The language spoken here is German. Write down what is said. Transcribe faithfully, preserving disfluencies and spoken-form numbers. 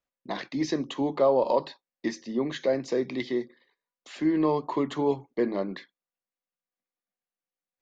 Nach diesem Thurgauer Ort ist die jungsteinzeitliche Pfühner Kultur benannt.